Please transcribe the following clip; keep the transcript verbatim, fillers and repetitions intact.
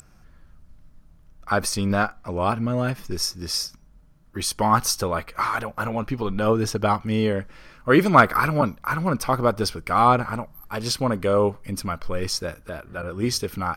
I've seen that a lot in my life. This this response to like, oh, I don't I don't want people to know this about me, or or even like I don't want I don't want to talk about this with God. I don't I just want to go into my place that that that at least if not